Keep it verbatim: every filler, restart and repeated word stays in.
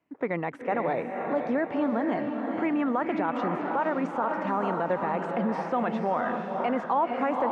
For your next getaway, like European linen, premium luggage options, buttery soft Italian leather bags, and so much more. And it's all priced at